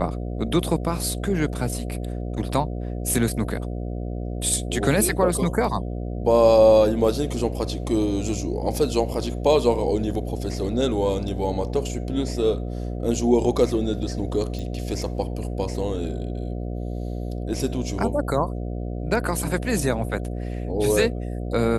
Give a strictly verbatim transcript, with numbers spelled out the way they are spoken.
part. D'autre part, ce que je pratique tout le temps, c'est le snooker. Tu, tu connais Ok, c'est quoi le d'accord. snooker? Bah, imagine que j'en pratique que je joue. En fait, j'en pratique pas genre au niveau professionnel ou au niveau amateur. Je suis plus euh, un joueur occasionnel de snooker qui, qui fait ça par pur passant et, et c'est tout, tu Ah vois. d'accord. D'accord, ça fait plaisir en fait. Tu Ouais. sais, euh,